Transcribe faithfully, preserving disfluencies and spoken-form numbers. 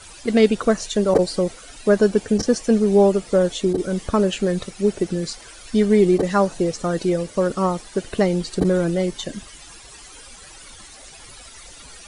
It may be questioned also whether the consistent reward of virtue and punishment of wickedness be really the healthiest ideal for an art that claims to mirror nature.